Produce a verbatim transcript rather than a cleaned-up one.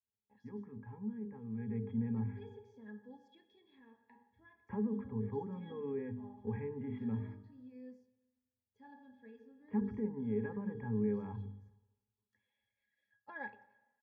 よく考えた上で決めます。With these examples, you can have a 家 practical 族と相談の understanding 上、お of 返事します。how to use telephone phrasal キャプ verbs テンに選ばれた in 上は、conversations. All right.